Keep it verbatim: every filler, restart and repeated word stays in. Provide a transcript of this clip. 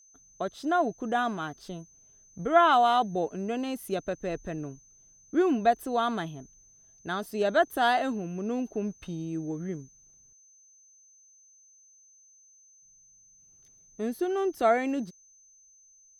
Ɔkyena wo kuda amakye, bere a wɔabɔ nnɔ no asia pɛpɛɛpɛ no, wim bɛtew ama hɛn, nanso yɛbɛtaa ahu omununkum pii wɔ wim. Nsu no ntɔre no